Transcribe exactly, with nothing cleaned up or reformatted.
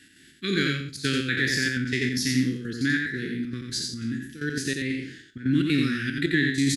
I'll go. So, like I said, I'm taking the same over as Mac, Leighton Hawks on Thursday. My money line, I'm going to do